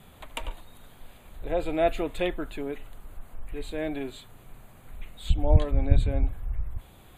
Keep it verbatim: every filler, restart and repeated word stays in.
It has a natural taper to it. This end is smaller than this end.